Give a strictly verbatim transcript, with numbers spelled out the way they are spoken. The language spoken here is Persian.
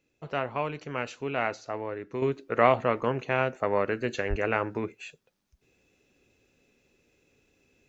در حالی که مشغول اسب‌سواری بود، راه را گم کرد و وارد جنگل انبوهی شد.